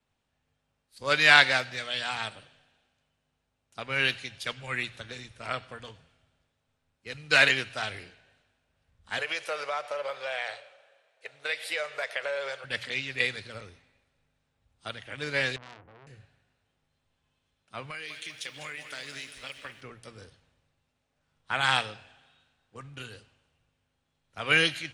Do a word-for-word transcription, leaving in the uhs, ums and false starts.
சோனியா காந்தி அவையார் தமிழுக்கு செம்மொழி தகுதி தரப்படும் என்று அறிவித்தார்கள். அறிவித்தது மாத்திரமல்ல, இன்றைக்கு அந்த கடிதம் என்னுடைய கையிலே இருக்கிறது. அந்த கடிதம் தமிழுக்கு செம்மொழி தகுதி தரப்பட்டு விட்டது. ஆனால் ஒன்று, தமிழுக்கு